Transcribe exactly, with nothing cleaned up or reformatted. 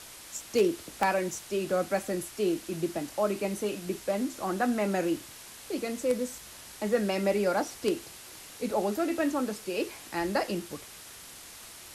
state, current state or present state, it depends. Or you can say it depends on the memory. So you can say this as a memory or a state. It also depends on the state and the input.